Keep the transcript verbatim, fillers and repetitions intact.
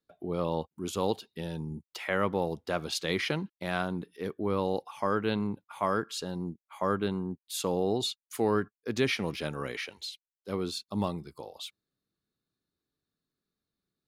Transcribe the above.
will result in terrible devastation, and it will harden hearts and harden souls for additional generations. That was among the goals.